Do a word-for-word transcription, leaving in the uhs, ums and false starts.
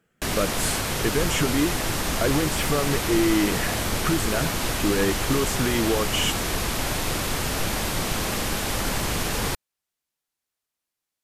But eventually, I went from a prisoner to a closely watched